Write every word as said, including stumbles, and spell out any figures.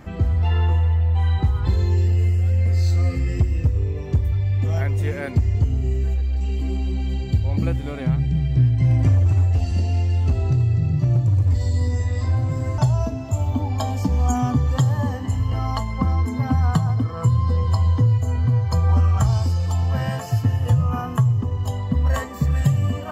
N C N komplit dulur ya.